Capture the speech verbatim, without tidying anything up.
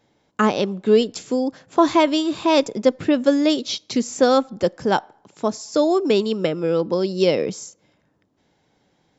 I am grateful for having had the privilege to serve the club for so many memorable years